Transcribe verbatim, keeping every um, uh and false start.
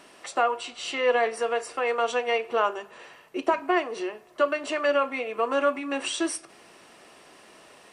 kształcić się, realizować swoje marzenia i plany. I tak będzie. To będziemy robili, bo my robimy wszystko.